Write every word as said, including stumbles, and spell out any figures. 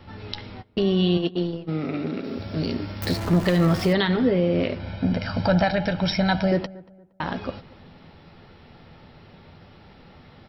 Y, y pues como que me emociona, ¿no? De, de cuánta repercusión ha podido tener.